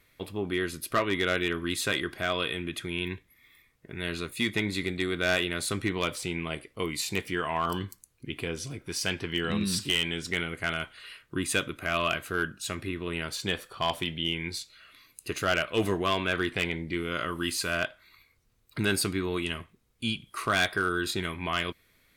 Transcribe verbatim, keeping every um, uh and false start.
multiple beers, it's probably a good idea to reset your palate in between. And there's a few things you can do with that. You know, some people I've seen like, oh, you sniff your arm because like the scent of your own mm. skin is going to kind of reset the palate. I've heard some people, you know, sniff coffee beans to try to overwhelm everything and do a, a reset. And then some people, you know, eat crackers, you know, mild